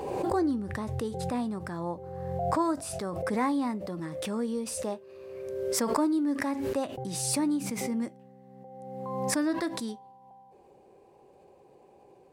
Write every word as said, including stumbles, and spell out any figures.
どこに向かっていきたいのかをコーチとクライアントが共有して、そこに向かって一緒に進む。その時